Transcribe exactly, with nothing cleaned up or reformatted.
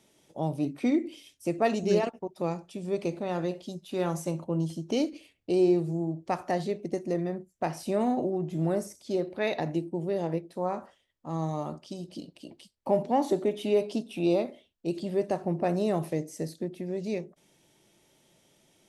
ont vécu, c'est pas l'idéal Oui, pour toi. Tu veux quelqu'un avec qui tu es en synchronicité et vous partagez peut-être les mêmes passions ou du moins ce qui est prêt à découvrir avec toi, euh, qui, qui, qui, qui comprend ce que tu es, qui tu es et qui veut t'accompagner en fait. C'est ce que tu veux dire.